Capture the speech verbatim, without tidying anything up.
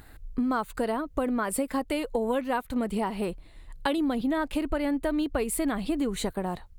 माफ करा, पण माझे खाते ओव्हरड्राफ्टमध्ये आहे आणि महिनाअखेरपर्यंत मी पैसे नाही देऊ शकणार.